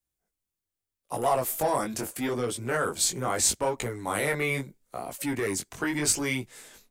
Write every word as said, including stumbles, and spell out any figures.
a lot of fun to feel those nerves. You know, I spoke in Miami uh, a few days previously.